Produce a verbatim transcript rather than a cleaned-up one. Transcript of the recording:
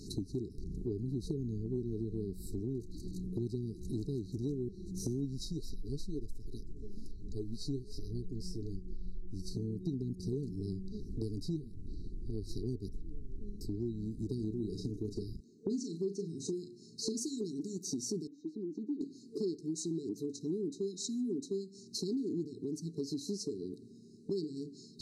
推进了。我们是希望呢，为了这个服务国家“一带一路”服务一期海外事业的发展，呃，一期海外公司呢已经订单排满了两届呃海外版，服务于“一带一路”沿线国家。王晓辉介绍说，学校两大体系的实训基地可以同时满足乘用车、商用车全领域的人才培训需求。未来